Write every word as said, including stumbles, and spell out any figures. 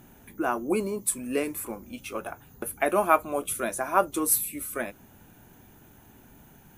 People are willing to learn from each other. I don't have much friends. I have just few friends.